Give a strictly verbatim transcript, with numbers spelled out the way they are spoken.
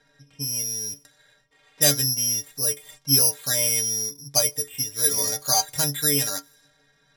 nineteen seventies, like, steel frame bike that she's ridden across country and around.